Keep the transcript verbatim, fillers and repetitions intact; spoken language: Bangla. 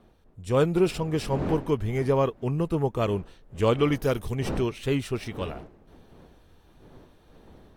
জয়েন্দ্রর সঙ্গে সম্পর্ক ভেঙে যাওয়ার অন্যতম কারণ জয়ললিতার ঘনিষ্ঠ সেই শশীকলা।